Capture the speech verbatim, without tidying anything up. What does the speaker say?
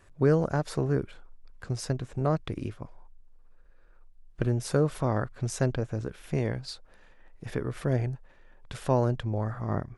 Will absolute consenteth not to evil, but in so far consenteth as it fears, if it refrain, to fall into more harm.